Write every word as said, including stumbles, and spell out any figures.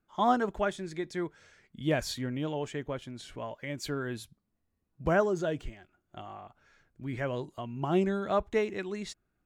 ton of questions to get to. Yes, your Neil Olshey questions, I'll answer as well as I can. Uh, we have a, a minor update, at least.